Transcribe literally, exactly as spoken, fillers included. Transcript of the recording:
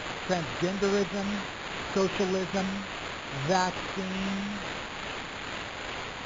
transgenderism, socialism, vaccines,